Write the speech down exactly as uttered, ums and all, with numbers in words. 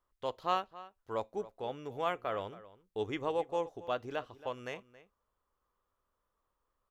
তথা প্ৰকোপ কম নোহোৱাৰ কাৰণ অভিভাৱকৰ সোপাঢিলা শাসন নে